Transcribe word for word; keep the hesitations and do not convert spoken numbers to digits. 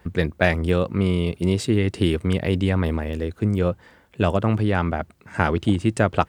เปลี่ยนแปลงเยอะมี initiative มีไอเดียใหม่ๆอะไรขึ้นเยอะเราก็ต้องพยายามแบบหาวิธีที่จะผลัก